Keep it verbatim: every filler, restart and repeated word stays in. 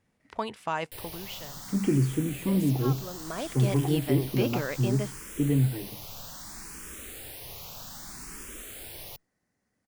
point five pollution. Toutes les solutions du groupe sont regroupées sous la marque Edenred.